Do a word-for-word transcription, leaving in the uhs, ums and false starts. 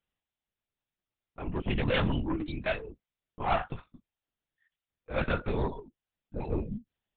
Kampusnya juga yang menggulingkan suatu satu